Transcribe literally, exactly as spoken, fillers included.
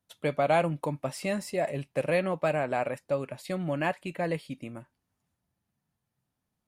prepararon con paciencia el terreno para la restauración monárquica legítima.